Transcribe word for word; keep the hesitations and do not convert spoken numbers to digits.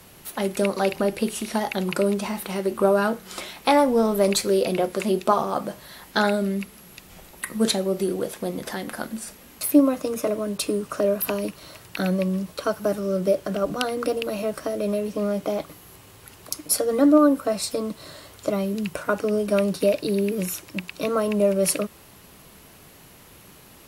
I don't like my pixie cut. I'm going to have to have it grow out, and I will eventually end up with a bob, um, which I will deal with when the time comes. A few more things that I wanted to clarify um, and talk about a little bit about why I'm getting my hair cut and everything like that. So the number one question that I'm probably going to get is, am I nervous or